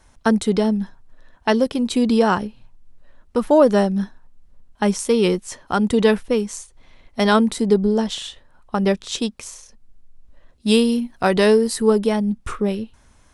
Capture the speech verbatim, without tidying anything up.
Unto them I look into the eye, before them I say it unto their face, and unto the blush on their cheeks. Ye are those who again pray.